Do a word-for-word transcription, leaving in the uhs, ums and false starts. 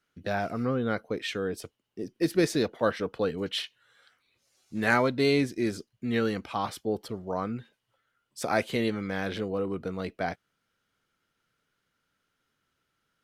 that. I'm really not quite sure. It's a it, it's basically a partial plate, which nowadays is nearly impossible to run. So I can't even imagine what it would have been like back